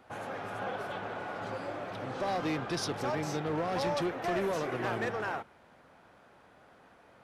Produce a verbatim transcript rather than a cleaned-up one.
And Vardy and disciplining them are rising to it pretty well at the moment.